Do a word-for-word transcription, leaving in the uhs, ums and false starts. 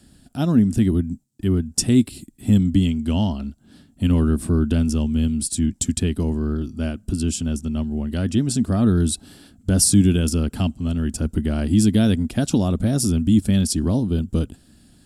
I don't even think it would it would take him being gone in order for Denzel Mims to to take over that position as the number one guy. Jamison Crowder is best suited as a complimentary type of guy. He's a guy that can catch a lot of passes and be fantasy relevant, but